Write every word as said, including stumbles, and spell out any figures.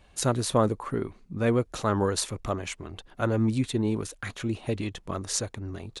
satisfy the crew. They were clamorous for punishment, and a mutiny was actually headed by the second mate.